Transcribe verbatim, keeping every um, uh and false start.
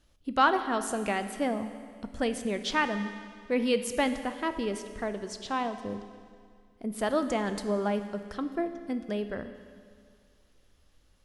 He bought a house on Gad's Hill, a place near Chatham, where he had spent the happiest part of his childhood, and settled down to a life of comfort and labor.